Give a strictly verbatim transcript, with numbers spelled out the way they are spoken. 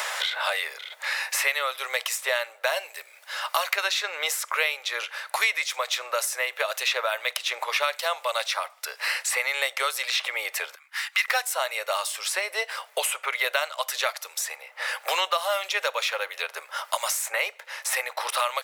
Hayır, seni öldürmek isteyen bendim. Arkadaşın Miss Granger, Quidditch maçında Snape'i ateşe vermek için koşarken bana çarptı. Seninle göz ilişkimi yitirdim. Birkaç saniye daha sürseydi o süpürgeden atacaktım seni. Bunu daha önce de başarabilirdim ama Snape seni kurtarmak